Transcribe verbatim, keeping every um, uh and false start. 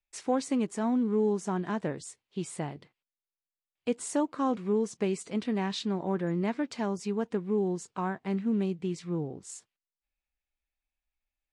It's forcing its own rules on others, he said. Its so-called rules-based international order never tells you what the rules are and who made these rules.